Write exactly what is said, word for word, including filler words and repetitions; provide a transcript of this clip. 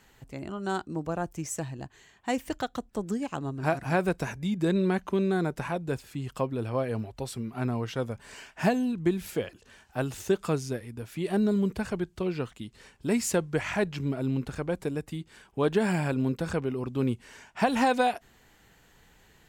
يعني أنه مباراتي سهلة، هاي الثقة قد تضيع أمام المرأة. هذا تحديدا ما كنا نتحدث فيه قبل الهواء يا معتصم أنا وشذا. هل بالفعل الثقة الزائدة في أن المنتخب الطاجقي ليس بحجم المنتخبات التي واجهها المنتخب الأردني، هل هذا